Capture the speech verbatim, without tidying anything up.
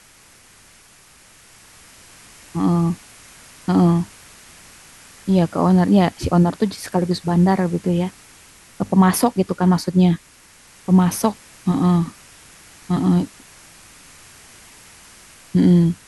Heeh, heeh. Iya ke owner. Ya, si owner tuh sekaligus bandar gitu ya. Eh, Pemasok gitu kan maksudnya. Pemasok. Heeh, heeh, heeh.